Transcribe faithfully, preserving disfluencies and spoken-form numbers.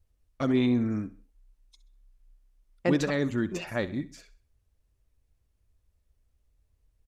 I mean, and with Andrew Tate,